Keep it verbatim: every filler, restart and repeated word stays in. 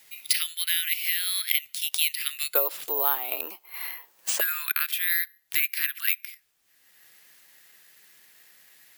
You tumble down a hill, and Kiki and Tombo go flying. So after they kind of like